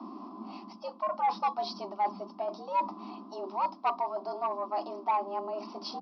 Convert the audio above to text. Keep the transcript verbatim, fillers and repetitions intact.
С тех пор прошло почти двадцать пять лет, и вот по поводу нового издания моих сочинений